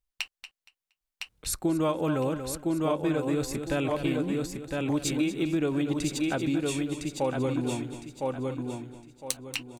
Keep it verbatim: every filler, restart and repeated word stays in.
Skundwa olor, skundwa biro dhi osiptal kiny, osiptal buchgi ibiro winj tich abich, od waduong', od waduong', od waduong'.